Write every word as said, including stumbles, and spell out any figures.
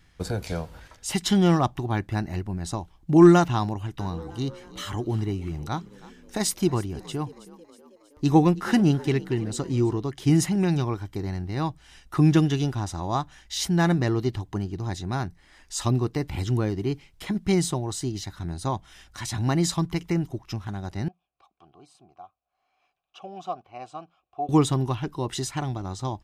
생각해요. 새천년을 앞두고 발표한 앨범에서 몰라 다음으로 활동한 곡이 바로 오늘의 유행가 페스티벌이었죠. 이 곡은 큰 인기를 끌면서 이후로도 긴 생명력을 갖게 되는데요. 긍정적인 가사와 신나는 멜로디 덕분이기도 하지만 선거 때 대중가요들이 캠페인송으로 쓰이기 시작하면서 가장 많이 선택된 곡 중 하나가 된 덕분도 있습니다. 총선, 대선, 보궐선거 할 거 없이 사랑받아서